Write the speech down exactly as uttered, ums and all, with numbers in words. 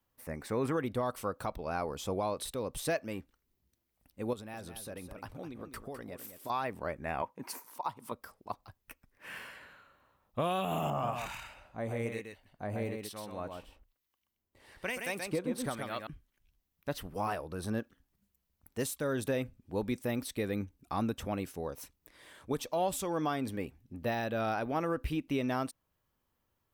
thing. So it was already dark for a couple hours. So while it still upset me, it wasn't as upsetting, but I'm only recording at five right now. It's five o'clock. Oh, I hate it. I hate it so much. But hey, Thanksgiving's coming up. That's wild, isn't it? This Thursday will be Thanksgiving on the twenty-fourth, which also reminds me that uh, I want to repeat the announcement.